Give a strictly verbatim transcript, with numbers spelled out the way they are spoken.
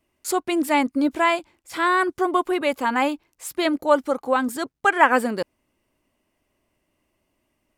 Shopping जायेन्टनिफ्राय सानफ्रोमबो फैबाय थानाय स्पेम कलफोरखौ आं जोबोद रागा जोंदों।